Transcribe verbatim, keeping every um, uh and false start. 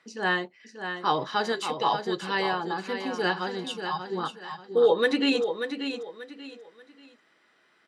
起来好好想去保护他呀，男生听起来好想去保护啊。我们这个一我们这个一我们这个一我们这个一